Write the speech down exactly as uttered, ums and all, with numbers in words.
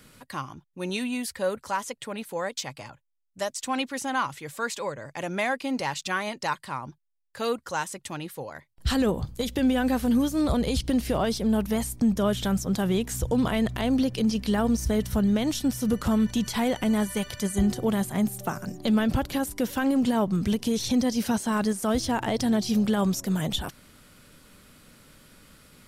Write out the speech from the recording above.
when you use code classic twenty-four at checkout. That's twenty percent off your first order at american giant dot com. Code classic twenty-four. Hallo, ich bin Bianca von Husen und ich bin für euch im Nordwesten Deutschlands unterwegs, um einen Einblick in die Glaubenswelt von Menschen zu bekommen, die Teil einer Sekte sind oder es einst waren. In meinem Podcast Gefangen im Glauben blicke ich hinter die Fassade solcher alternativen Glaubensgemeinschaften.